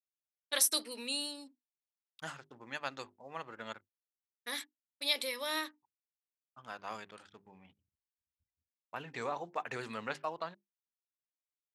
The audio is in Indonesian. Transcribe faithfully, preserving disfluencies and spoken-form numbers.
Restu Bumi. Ah, Restu Bumi apaan tuh? Aku malah baru denger. Hah? Punya Dewa. Ah, nggak tahu itu Restu Bumi. Paling Dewa aku Pak Dewa sembilan belas aku taunya.